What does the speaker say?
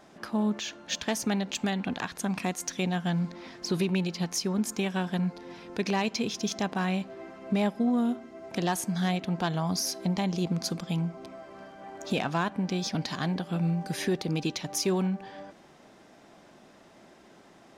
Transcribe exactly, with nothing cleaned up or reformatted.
Coach, Stressmanagement- und Achtsamkeitstrainerin sowie Meditationslehrerin begleite ich dich dabei, mehr Ruhe, Gelassenheit und Balance in dein Leben zu bringen. Hier erwarten dich unter anderem geführte Meditationen,